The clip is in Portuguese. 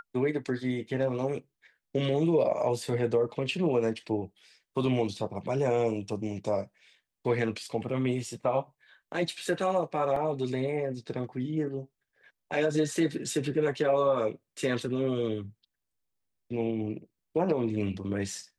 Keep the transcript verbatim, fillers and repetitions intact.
doido, porque querendo ou não, o mundo a ao seu redor continua, né, tipo, todo mundo tá trabalhando, todo mundo tá correndo para os compromissos e tal. Aí, tipo, você tá lá parado, lendo, tranquilo, aí às vezes você você fica naquela você entra num num não é num limbo, mas